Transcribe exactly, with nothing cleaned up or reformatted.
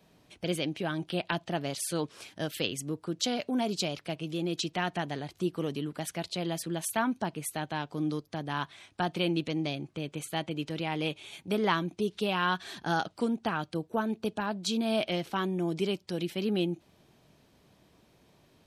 per esempio anche attraverso eh, Facebook. C'è una ricerca che viene citata dall'articolo di Luca Scarcella sulla Stampa, che è stata condotta da Patria Indipendente, testata editoriale dell'A N P I, che ha eh, contato quante pagine eh, fanno diretto riferimento